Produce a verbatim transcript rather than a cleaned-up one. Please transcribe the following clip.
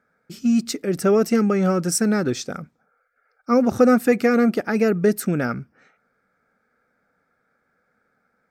هیچ ارتباطی هم با این حادثه نداشتم. اما با خودم فکر کردم که اگر بتونم